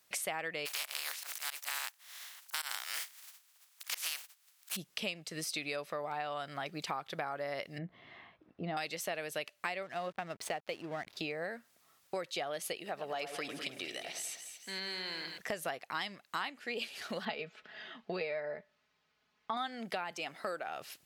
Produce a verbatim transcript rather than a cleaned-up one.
Saturday or something like that. Um, cause he, he came to the studio for a while and like we talked about it. And, you know, I just said, I was like, I don't know if I'm upset that you weren't here or jealous that you have a life where you can do this. Mm. Cause like I'm, I'm creating a life where ungoddamn heard of